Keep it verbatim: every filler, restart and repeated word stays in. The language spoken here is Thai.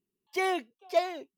จึกจึก